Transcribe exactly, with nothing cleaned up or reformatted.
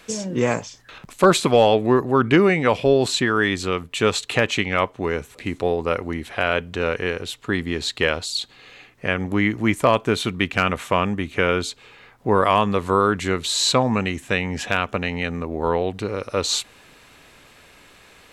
Yes. yes. First of all, we're we're doing a whole series of just catching up with people that we've had uh, as previous guests. And we, we thought this would be kind of fun because we're on the verge of so many things happening in the world, uh,